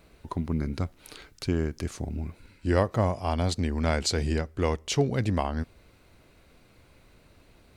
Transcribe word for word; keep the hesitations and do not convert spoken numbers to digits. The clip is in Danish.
komponenter til det formål. Jørg og Anders nævner altså her blot to af de mange